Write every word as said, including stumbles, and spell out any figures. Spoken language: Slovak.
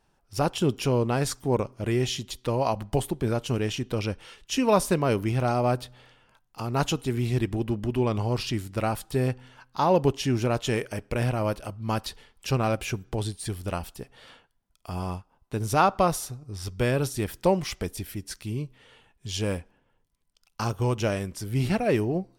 začnú čo najskôr riešiť to, alebo postupne začnú riešiť to, že či vlastne majú vyhrávať a na čo tie výhry budú, budú len horší v drafte, alebo či už radšej aj prehrávať a mať čo najlepšiu pozíciu v drafte. A ten zápas z Bears je v tom špecifický, že ak ho Giants vyhrajú,